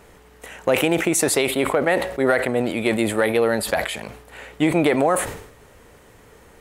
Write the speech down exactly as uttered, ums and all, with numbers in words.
Like any piece of safety equipment, we recommend that you give these regular inspection. You can get more